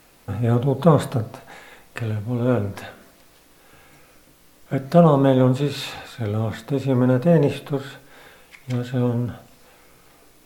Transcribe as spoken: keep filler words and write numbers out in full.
head uut aastat, kelle pole öelda. Et täna meil on siis selle aasta esimene teenistus ja see on